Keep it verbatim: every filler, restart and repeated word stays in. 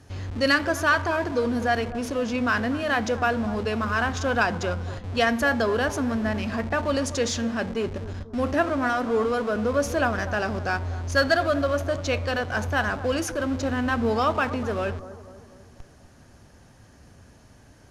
दिनांक सात आठ दोन हजार एकवीस रोजी माननीय राज्यपाल महोदय महाराष्ट्र राज्य यांचा दौरा संबंधाने हट्टा पोलीस स्टेशन हद्दीत मोठ्या प्रमाणावर रोडवर बंदोबस्त लावण्यात आला होता। सदर बंदोबस्त चेक करत असताना पोलीस कर्मचाऱ्यांना भोगाव पाटीजवळ